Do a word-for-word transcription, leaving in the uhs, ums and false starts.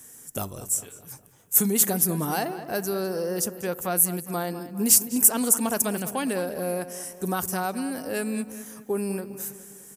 Damals. Für mich ganz normal. Also ich habe ja quasi mit meinen nicht nichts anderes gemacht, als meine Freunde äh, gemacht haben. Ähm, und